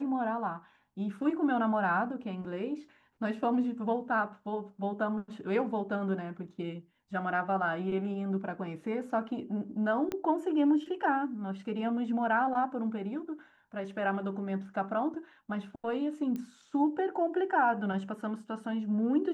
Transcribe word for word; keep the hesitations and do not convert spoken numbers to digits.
morar lá. E fui com meu namorado, que é inglês, nós fomos voltar, voltamos, eu voltando, né, porque já morava lá, e ele indo para conhecer, só que não conseguimos ficar. Nós queríamos morar lá por um período, para esperar meu documento ficar pronto, mas foi, assim, super complicado. Nós passamos situações muito